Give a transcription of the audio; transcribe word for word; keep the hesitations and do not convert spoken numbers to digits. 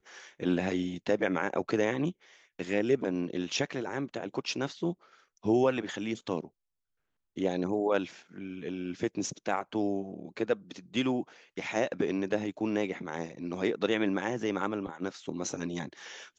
اللي هيتابع معاه او كده يعني. غالبا الشكل العام بتاع الكوتش نفسه هو اللي بيخليه يختاره. يعني هو الف- ال- الفتنس بتاعته وكده بتديله ايحاء بان ده هيكون ناجح معاه، انه هيقدر يعمل معاه زي ما عمل مع نفسه مثلا يعني.